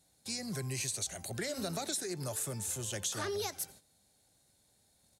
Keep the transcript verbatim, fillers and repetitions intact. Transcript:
gehen. Wenn nicht, ist das kein Problem. Dann wartest du eben noch fünf, sechs Jahre. Komm jetzt.